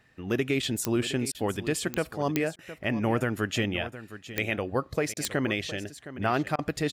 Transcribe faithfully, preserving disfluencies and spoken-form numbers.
litigation solutions for the District of Columbia and Northern Virginia. They handle workplace discrimination, non-competition